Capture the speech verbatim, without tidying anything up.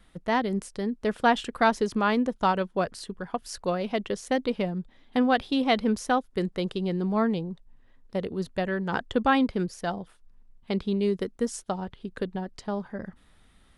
At that instant there flashed across his mind the thought of what Serpuhovskoy had just said to him, and what he had himself been thinking in the morning, that it was better not to bind himself, and he knew that this thought he could not tell her.